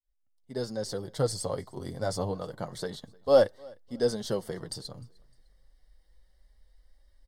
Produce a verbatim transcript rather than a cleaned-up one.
he doesn't necessarily trust us all equally, and that's a whole nother conversation. But he doesn't show favoritism.